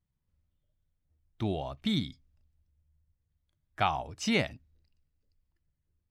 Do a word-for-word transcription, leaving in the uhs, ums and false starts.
躲避、稿件、